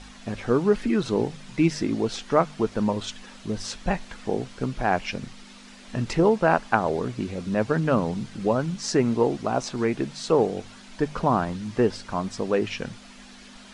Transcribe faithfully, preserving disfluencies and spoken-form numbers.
At her refusal, Dicey was struck with the most respectful compassion. Until that hour he had never known one single lacerated soul decline this consolation.